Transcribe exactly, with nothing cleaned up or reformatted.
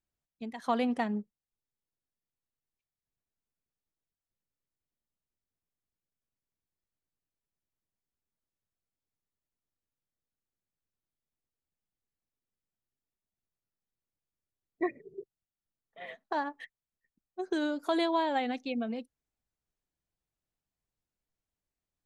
เห็นแต่เขาเล่นกันค่ะก็คือเขาเรียกว่าอะไรนะเกมแบบนี้